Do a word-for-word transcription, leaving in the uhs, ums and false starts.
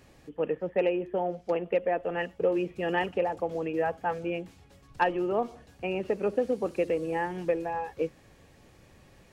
y por eso se le hizo un puente peatonal provisional que la comunidad también ayudó en ese proceso porque tenían, ¿verdad?,